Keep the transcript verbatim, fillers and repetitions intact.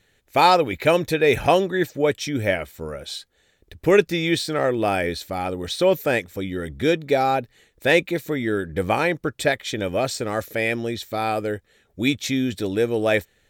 Father, we come today hungry for what you have for us, to put it to use in our lives, Father. We're so thankful you're a good God. Thank you for your divine protection of us and our families, Father. We choose to live a life